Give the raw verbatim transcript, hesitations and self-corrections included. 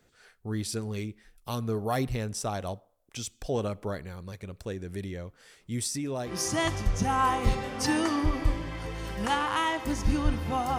recently. On the right-hand side, I'll just pull it up right now. I'm not going to play the video. You see, like... You said to die too. Life is beautiful.